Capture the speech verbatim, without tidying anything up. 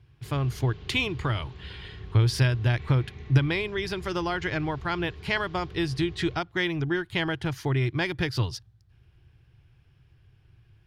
iPhone fourteen Pro. Kuo said that, quote, the main reason for the larger and more prominent camera bump is due to upgrading the rear camera to forty-eight megapixels.